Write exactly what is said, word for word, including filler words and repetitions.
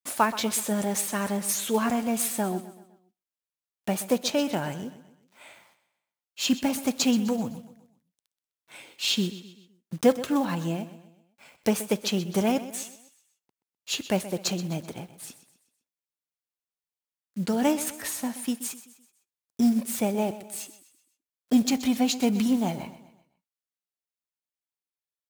face să răsară soarele său peste cei răi și peste cei buni și dă ploaie peste cei drepți și peste cei nedrepți. Doresc să fiți înțelepți în ce privește binele.